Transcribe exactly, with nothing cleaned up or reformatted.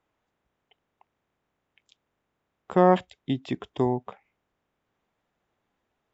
карт и тик ток